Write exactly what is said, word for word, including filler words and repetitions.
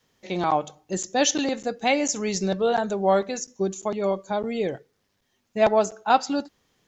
out, especially if the pay is reasonable and the work is good for your career. There was absolutely